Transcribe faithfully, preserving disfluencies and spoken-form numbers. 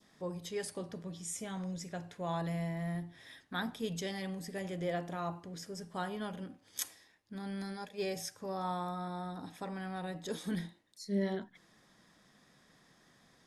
Pochi- cioè io ascolto pochissima musica attuale, ma anche i generi musicali della trap, queste cose qua, io non, non- non riesco a, a farmene una ragione. Sì.